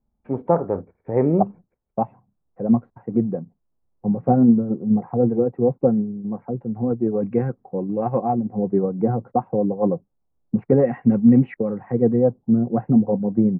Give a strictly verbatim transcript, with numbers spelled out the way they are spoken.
مش مستخدم، فاهمني؟ صح. صح، كلامك صح جدا. هما فعلا المرحلة دلوقتي واصلة لمرحلة إن هو بيوجهك، والله أعلم هو بيوجهك صح ولا غلط. المشكلة إحنا بنمشي ورا الحاجة ديت م- وإحنا مغمضين.